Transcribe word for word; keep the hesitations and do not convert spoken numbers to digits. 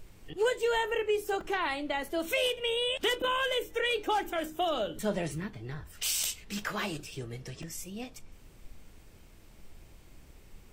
Would you ever be so kind as to feed me? The bowl is three quarters full. So there's not enough. Shh! Be quiet, human. Do you see it?